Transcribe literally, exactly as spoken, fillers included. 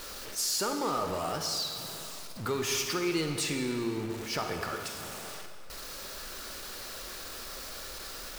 Some of us go straight into shopping cart.